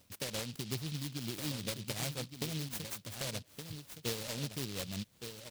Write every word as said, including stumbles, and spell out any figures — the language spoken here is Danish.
står der ovenkøbet. Det er fuldstændig ligegyldigt, hvad det drejer sig om. Det er ovenkøbet, at man